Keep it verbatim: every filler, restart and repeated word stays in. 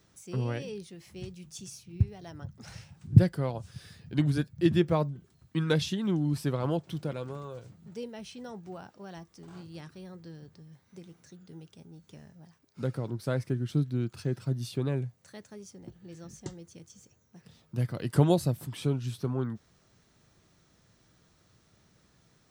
Ouais. Et je fais du tissu à la main. D'accord. Et donc vous êtes aidé par une machine ou c'est vraiment tout à la main? Des machines en bois, voilà. Il n'y a rien de, de, d'électrique, de mécanique. Euh, voilà. D'accord, donc ça reste quelque chose de très traditionnel. Très traditionnel, les anciens métiers à tisser. Ouais. D'accord. Et comment ça fonctionne justement une